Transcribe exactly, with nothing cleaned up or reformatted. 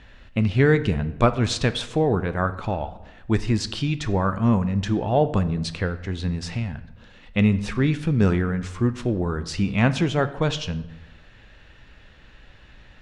And here again Butler steps forward at our call, with his key to our own and to all Bunyan's characters in his hand. And in three familiar and fruitful words he answers our question,